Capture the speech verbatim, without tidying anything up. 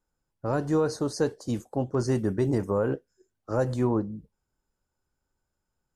Radio associative composée de bénévoles, Radio